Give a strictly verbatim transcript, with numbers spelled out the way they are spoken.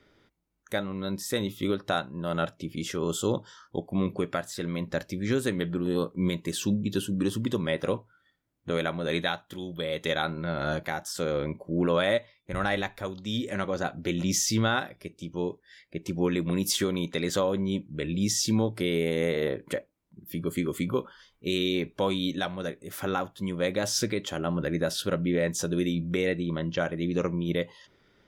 che hanno un sistema di difficoltà non artificioso o comunque parzialmente artificioso, e mi è venuto in mente subito subito subito Metro, dove la modalità true veteran cazzo in culo è che non hai l'H U D, è una cosa bellissima, che tipo che tipo le munizioni te le sogni, bellissimo, che cioè figo figo figo. E poi la modalità Fallout New Vegas, che c'ha la modalità sopravvivenza dove devi bere, devi mangiare, devi dormire,